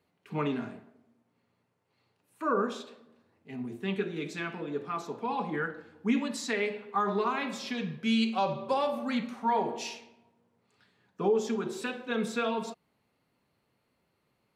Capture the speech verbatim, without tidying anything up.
twenty-nine. First, and we think of the example of the Apostle Paul here, we would say our lives should be above reproach. Those who would set themselves